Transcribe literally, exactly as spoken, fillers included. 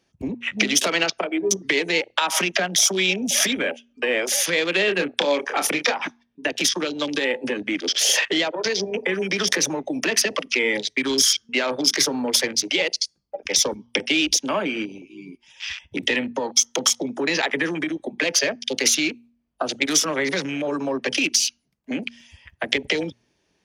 que justament està ve d'African Swine Fever, de febre del porc africà. D'aquí surt el nom de, del virus. Llavors, és un, és un virus que és molt complex, eh, perquè els virus, hi ha alguns que són molt senzillets, perquè són petits, no?, i, i, i tenen pocs, pocs components. Aquest és un virus complex, eh? Tot així, els virus són organismes molt, molt petits. Mm? Aquest té un